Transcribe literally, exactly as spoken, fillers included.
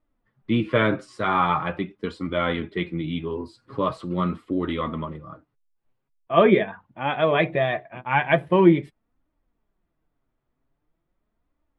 Defense, uh, I think there's some value in taking the Eagles plus one forty on the money line. Oh, yeah. I, I like that. I, I fully expect